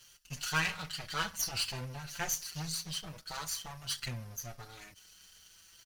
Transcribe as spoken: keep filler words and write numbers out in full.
Die drei Aggregatzustände, fest, flüssig und gasförmig, kennen wir bereits.